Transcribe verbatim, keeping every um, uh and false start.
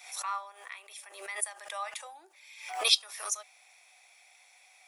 Frauen eigentlich von immenser Bedeutung, nicht nur für unsere